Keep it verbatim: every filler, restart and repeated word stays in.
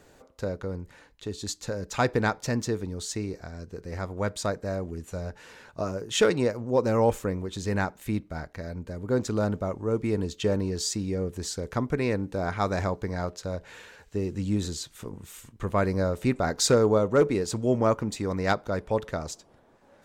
Uh, go and just, just uh, type in Apptentive and you'll see uh, that they have a website there with uh, uh, showing you what they're offering, which is in-app feedback. And uh, we're going to learn about Roby and his journey as C E O of this uh, company and uh, how they're helping out uh, the, the users for, for providing uh, feedback. So uh, Roby, it's a warm welcome to you on the App Guy podcast.